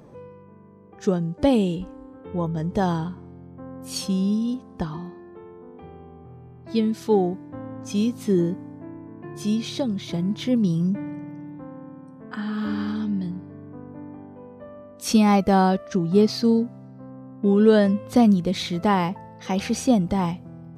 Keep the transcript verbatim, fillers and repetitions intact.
准备我们的祈祷。因父及子及圣神之名，阿们。亲爱的主耶稣，无论在你的时代还是现代，